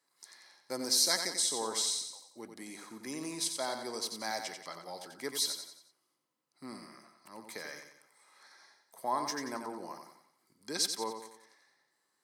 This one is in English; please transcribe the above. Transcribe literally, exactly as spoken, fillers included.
Then the second source would be Houdini's Fabulous Magic by Walter Gibson. Hmm, okay. Quandary number one. This book